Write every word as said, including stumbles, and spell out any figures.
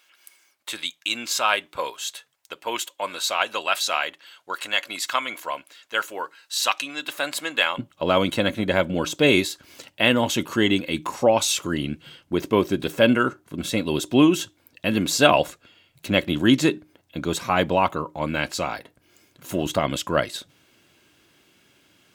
to the inside post, the post on the side, the left side, where Konechny's coming from, therefore sucking the defenseman down, allowing Konechny to have more space, and also creating a cross screen with both the defender from the Saint Louis Blues and himself. Konechny reads it and goes high blocker on that side. Fools Thomas Greiss.